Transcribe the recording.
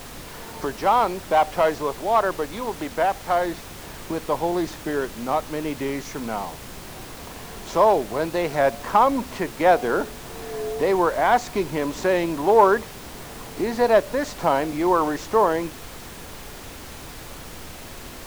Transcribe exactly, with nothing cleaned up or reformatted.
For John baptized with water, but you will be baptized with the Holy Spirit not many days from now. So when they had come together, they were asking him, saying, Lord, is it at this time you are restoring